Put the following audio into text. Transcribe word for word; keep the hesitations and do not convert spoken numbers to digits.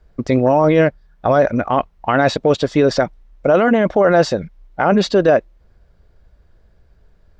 something wrong here? Am I, aren't I supposed to feel this out? But I learned an important lesson. I understood that